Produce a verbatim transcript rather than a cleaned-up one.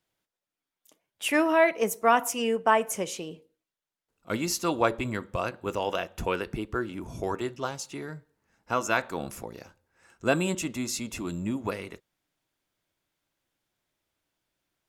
True Heart is brought to you by Tushy. Are you still wiping your butt with all that toilet paper you hoarded last year? How's that going for you? Let me introduce you to a new way to